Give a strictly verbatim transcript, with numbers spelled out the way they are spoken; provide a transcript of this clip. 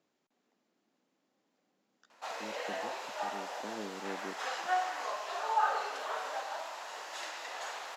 вертолет который упал в роблоксе